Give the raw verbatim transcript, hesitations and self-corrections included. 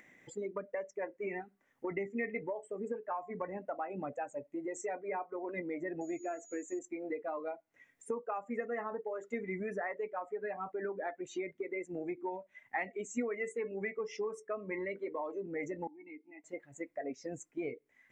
एक बार टच करती है ना वो डेफिनेटली बॉक्स ऑफिस पर काफी बढ़िया तबाही मचा सकती है। जैसे अभी आप लोगों ने मेजर मूवी का स्पेशल स्क्रीन देखा होगा, सो काफी ज्यादा यहाँ पे पॉजिटिव रिव्यूज आए थे, काफी ज्यादा यहाँ पे लोग अप्रिशिएट किए थे इस मूवी को, एंड इसी वजह से मूवी को शोज कम मिलने के बावजूद मेजर मूवी ने इतने अच्छे खासे कलेक्शंस किए।